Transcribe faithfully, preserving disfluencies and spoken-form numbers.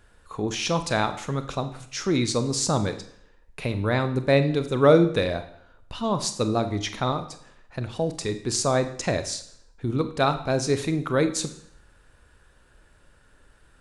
Course shot out from a clump of trees on the summit, came round the bend of the road there, passed the luggage cart, and halted beside Tess, who looked up as if in great surprise.